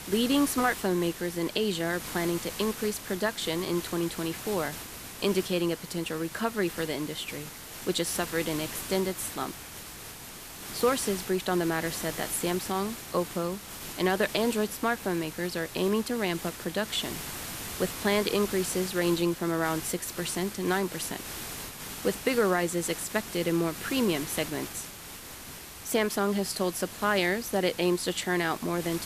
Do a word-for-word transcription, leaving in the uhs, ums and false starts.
Leading smartphone makers in Asia are planning to increase production in twenty twenty-four, indicating a potential recovery for the industry, which has suffered an extended slump. Sources briefed on the matter said that Samsung, Oppo, and other Android smartphone makers are aiming to ramp up production, with planned increases ranging from around six percent to nine percent, with bigger rises expected in more premium segments. Samsung has told suppliers that it aims to churn out more than